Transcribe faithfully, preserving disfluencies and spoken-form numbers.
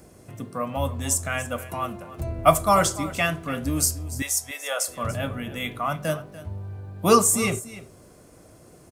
to promote this kind of content. Of course, you can't produce these videos for everyday content. We'll see.